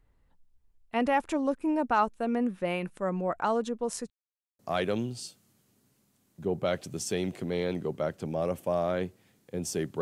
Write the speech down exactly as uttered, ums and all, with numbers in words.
And after looking about them in vain for a more eligible situation, items, go back to the same command, go back to modify, and say